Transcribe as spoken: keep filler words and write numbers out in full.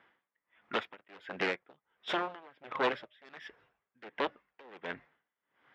Los partidos en directo son una de las mejores opciones de todo Eleven.